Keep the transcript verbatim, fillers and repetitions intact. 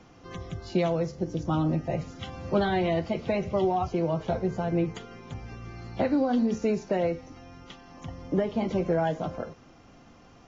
She always puts a smile on my face. When I uh, take Faith for a walk, she walks right beside me. Everyone who sees Faith, they can't take their eyes off her.